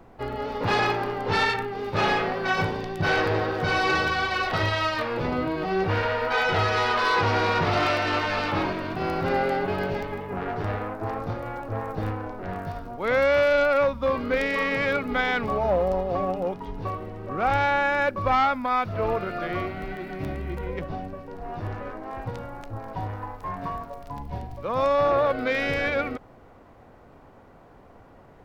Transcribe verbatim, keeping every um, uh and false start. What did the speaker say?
Well, the mailman walked right by my door today. The mailman